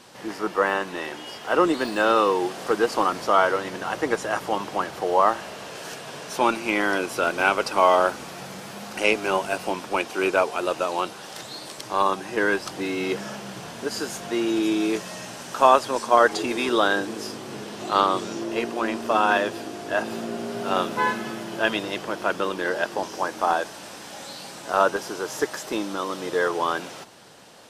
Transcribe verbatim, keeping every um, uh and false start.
These are the brand names. I don't even know for this one. I'm sorry, I don't even know. I think it's F one point four. This one here is uh, Navatar eight mil F one point three. That I love that one. Um, here is the. This is the Cosmocar T V lens, um, eight point five f. Um, I mean eight point five millimeter f one point five. Uh, this is a sixteen millimeter one.